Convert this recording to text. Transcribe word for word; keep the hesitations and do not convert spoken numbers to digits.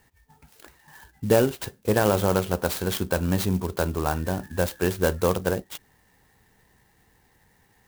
Delft era aleshores la tercera ciutat més important d'Holanda després de Dordrecht.